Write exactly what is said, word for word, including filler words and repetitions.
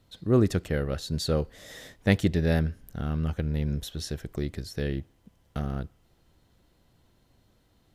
really took care of us. And so thank you to them. Uh, I'm not going to name them specifically because they uh,